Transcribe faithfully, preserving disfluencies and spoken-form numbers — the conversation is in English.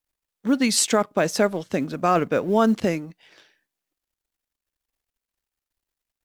really struck by several things about it. But one thing,